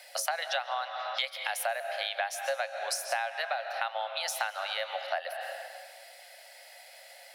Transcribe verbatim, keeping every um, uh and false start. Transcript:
سر جهان یک اثر پیوسته و گسترده بر تمامی صنایع مختلف